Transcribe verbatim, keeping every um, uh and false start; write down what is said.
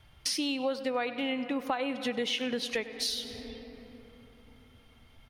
C was divided into five judicial districts.